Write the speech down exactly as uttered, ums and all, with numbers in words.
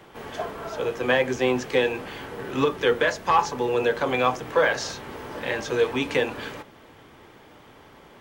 so that the magazines can look their best possible when they're coming off the press, and so that we can